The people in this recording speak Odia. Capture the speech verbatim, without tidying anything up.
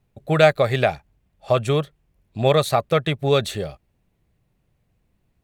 କୁକୁଡ଼ା କହିଲା, ହଜୁର୍, ମୋର ସାତଟି ପୁଅଝିଅ ।